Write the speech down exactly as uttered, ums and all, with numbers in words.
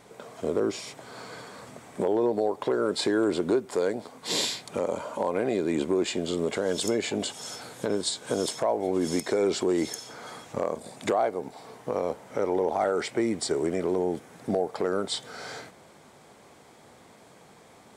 Uh, there's a little more clearance here is a good thing uh, on any of these bushings in the transmissions, and it's and it's probably because we uh, drive them uh, at a little higher speed, so we need a little more clearance.